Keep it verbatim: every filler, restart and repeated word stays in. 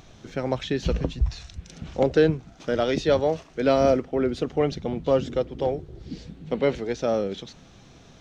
faire marcher sa petite antenne. Enfin, elle a réussi avant, mais là le, problème, le seul problème c'est qu'elle monte pas jusqu'à tout en haut. Enfin bref, je verrai ça euh, sur